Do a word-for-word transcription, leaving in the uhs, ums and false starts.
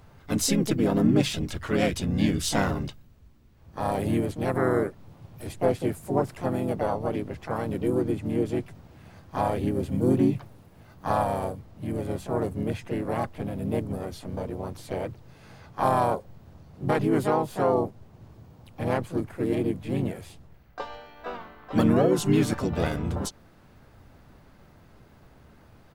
and seemed to be on a mission to create a new sound. Uh, he was never especially forthcoming about what he was trying to do with his music. Uh, he was moody. Uh, he was a sort of mystery wrapped in an enigma, as somebody once said. Uh, but he was also an absolute creative genius. Monroe's musical blend was